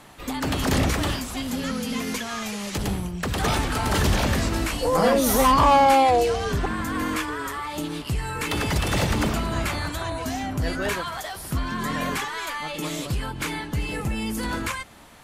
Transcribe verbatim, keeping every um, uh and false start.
Oh wow! El juego.